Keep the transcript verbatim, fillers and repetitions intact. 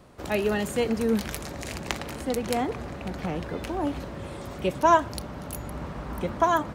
All right, you want to sit and do sit again? Okay, good boy. Give paw. Give paw.